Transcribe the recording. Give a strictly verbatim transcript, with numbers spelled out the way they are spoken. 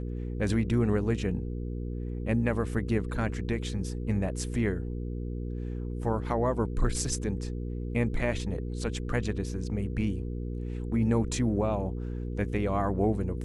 as we do in religion, and never forgive contradictions in that sphere. For however persistent and passionate such prejudices may be, we know too well that they are woven of